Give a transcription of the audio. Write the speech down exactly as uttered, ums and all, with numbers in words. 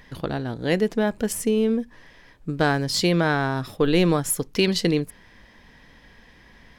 יכולה לרדת מהפסים, באנשים החולים או הסוטים שנמצאים,